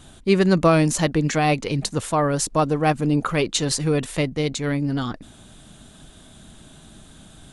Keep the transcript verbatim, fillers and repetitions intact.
Even the bones had been dragged into the forest by the ravening creatures who had fed there during the night.